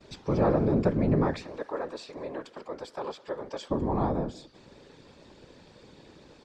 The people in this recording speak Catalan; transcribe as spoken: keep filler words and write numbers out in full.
Disposarem d'un termini màxim de quaranta-cinc minuts per contestar les preguntes formulades.